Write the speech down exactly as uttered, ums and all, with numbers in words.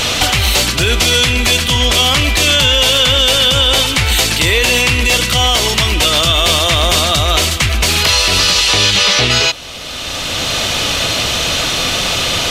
Бүгүнкү туулган күн, келеңдер калмаңдар.